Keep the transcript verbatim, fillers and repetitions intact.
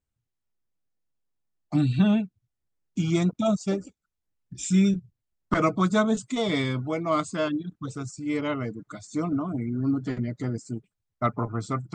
Ujú. Y entonces, sí, pero pues ya ves que, bueno, hace años pues así era la educación, ¿no? Y uno tenía que decir al profesor,